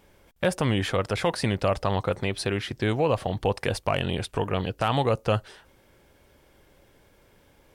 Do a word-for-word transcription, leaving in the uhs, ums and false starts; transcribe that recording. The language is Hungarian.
Ezt a műsort a sokszínű tartalmakat népszerűsítő Vodafone Podcast Pioneers programja támogatta,